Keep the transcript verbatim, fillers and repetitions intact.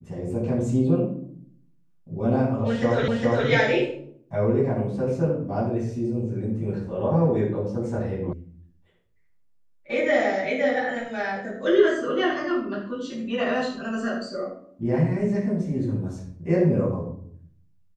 انت عايزاه كام سيزون وانا ارشح واللي تقولي لك؟ عليه. اقول لك على مسلسل بعد السيزونز اللي انت مختاراها ويبقى مسلسل حلو. ايه ده؟ ايه ده؟ لا لما طب قولي، بس قولي على حاجه ما تكونش كبيره قوي عشان انا بزهق بسرعه. يعني عايزاه كام سيزون مثلا؟ ارمي رقم.